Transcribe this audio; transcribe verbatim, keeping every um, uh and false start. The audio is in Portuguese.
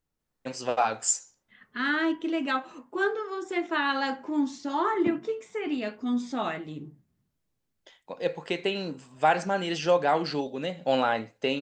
tempos vagos. Ai, que legal. Quando você fala console, o que que seria console? É porque tem várias maneiras de jogar o jogo, né? Online. Tem